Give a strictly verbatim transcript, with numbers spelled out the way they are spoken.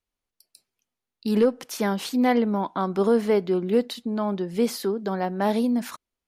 Il obtient finalement un brevet de lieutenant de vaisseau dans la marine française.